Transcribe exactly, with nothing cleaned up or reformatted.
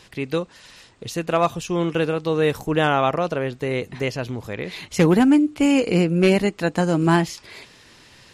escrito. Este trabajo es un retrato de Julia Navarro a través de, de esas mujeres. Seguramente eh, me he retratado más